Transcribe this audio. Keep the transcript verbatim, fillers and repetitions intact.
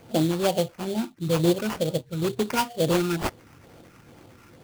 con media docena de libros sobre política, teoría marxista.